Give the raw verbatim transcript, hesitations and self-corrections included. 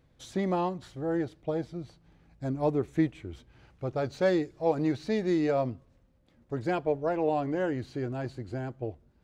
C-mounts, various places, and other features. But I'd say, oh, and you see the, um, for example, right along there you see a nice example